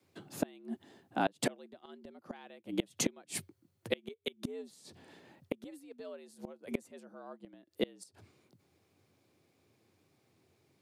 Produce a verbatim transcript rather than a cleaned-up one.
thing. Uh, it's totally undemocratic. It gives too much. It, it gives it gives the abilities. I guess his or her argument is